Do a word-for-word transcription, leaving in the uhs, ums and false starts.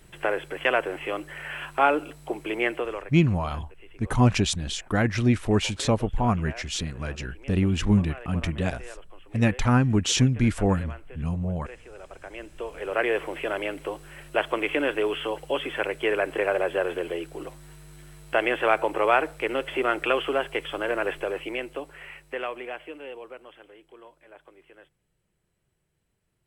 Prestar especial atención al cumplimiento de los requisitos. Meanwhile, the consciousness gradually forced itself upon Richard Saint Leger that he was wounded unto death, and that time would soon be for him no more. El horario de funcionamiento, las condiciones de uso o si se requiere la entrega de las llaves del vehículo. También se va a comprobar que no exhiban cláusulas que exoneren al establecimiento de la obligación de devolvernos el vehículo en las condiciones